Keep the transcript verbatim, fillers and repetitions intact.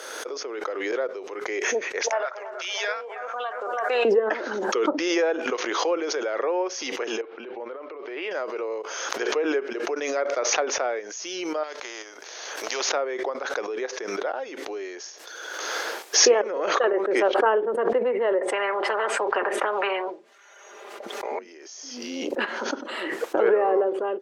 sobre carbohidrato, porque está la tortilla, tortilla, los frijoles, el arroz, y pues le, le pondrán proteína, pero después le, le ponen harta salsa encima, que Dios sabe cuántas calorías tendrá, y pues sí, ¿no? Es como que... esas salsas artificiales tienen muchos azúcares también. Oye, sí. Pero... la salsa